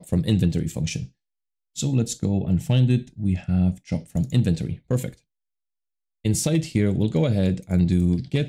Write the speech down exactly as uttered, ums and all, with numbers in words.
from inventory function. So let's go and find it. We have drop from inventory. Perfect. Inside here, we'll go ahead and do get